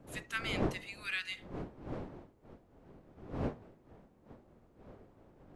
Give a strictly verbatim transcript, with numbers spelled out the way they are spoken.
Perfettamente, figurati.